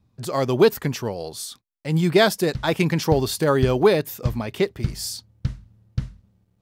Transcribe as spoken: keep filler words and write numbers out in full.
are the width controls. And you guessed it, I can control the stereo width of my kit piece.